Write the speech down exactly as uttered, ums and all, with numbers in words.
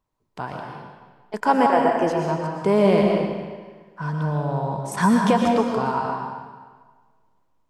ぱい。で、カメラだけじゃなくて、あの、三脚とか、